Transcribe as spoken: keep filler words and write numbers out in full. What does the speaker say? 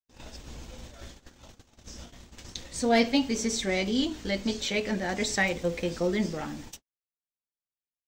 So I think this is ready. Let me check on the other side. Okay, golden brown.